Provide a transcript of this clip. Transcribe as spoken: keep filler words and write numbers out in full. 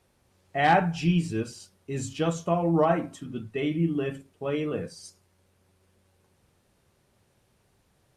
Add Jesus Is Just Alright to the Daily Lift playlist.